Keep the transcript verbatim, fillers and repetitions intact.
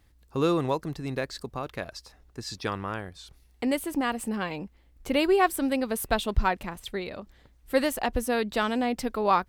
Hello and welcome to the Indexical Podcast. This is John Myers. And this is Madison Hying. Today we have something of a special podcast for you. For this episode, John and I took a walk